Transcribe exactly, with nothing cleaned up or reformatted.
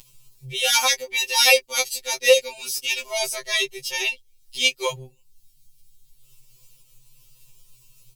बियाहक बेजाय पक्ष कतेक मुश्किल भ सकैत छै, की कहू।